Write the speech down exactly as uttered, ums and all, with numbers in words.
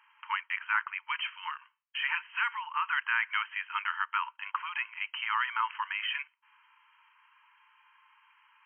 Point exactly which form? She has several other diagnoses under her belt, including a Chiari malformation.